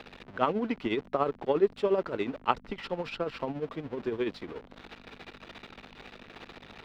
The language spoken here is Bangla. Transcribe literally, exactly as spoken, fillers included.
গাঙ্গুলিকে তার কলেজ চলাকালীন আর্থিক সমস্যার সম্মুখীন হতে হয়েছিল।